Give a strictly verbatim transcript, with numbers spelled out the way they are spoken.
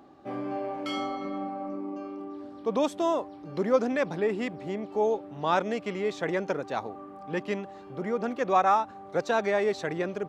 तो दोस्तों, दुर्योधन ने भले ही भीम को मारने के लिए षड्यंत्र रचा हो, लेकिन दुर्योधन के द्वारा रचा गया ये षड्यंत्र